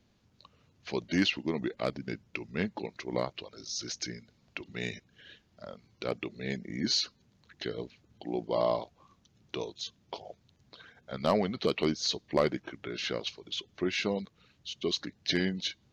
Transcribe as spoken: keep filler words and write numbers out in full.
For this, we're going to be adding a domain controller to an existing domain, and that domain is kev global dot com. And now we need to actually supply the credentials for this operation. So just click change